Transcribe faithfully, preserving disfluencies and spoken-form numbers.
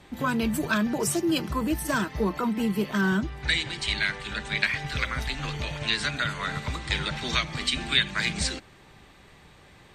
Quan đến vụ án bộ xét nghiệm Covid giả của công ty Việt Á. Đây mới chỉ là kỷ luật về đảng, tức là mang tính nội bộ. Người dân đòi hỏi có mức kỷ luật phù hợp với chính quyền và hình sự.